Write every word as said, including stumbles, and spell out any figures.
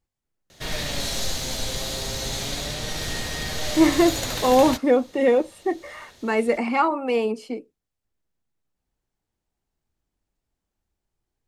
Oh, meu Deus. Mas é, realmente,